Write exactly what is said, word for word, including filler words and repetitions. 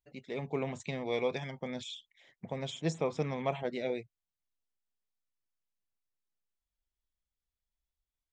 دي تلاقيهم كلهم ماسكين الموبايلات. احنا ما كناش ما كناش لسه وصلنا للمرحله دي قوي.